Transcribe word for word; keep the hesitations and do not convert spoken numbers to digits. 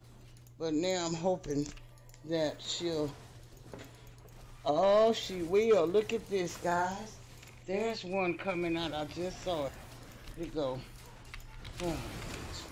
But now I'm hoping that she'll... Oh, she will. Look at this, guys. There's one coming out. I just saw it. Here we go. Oh.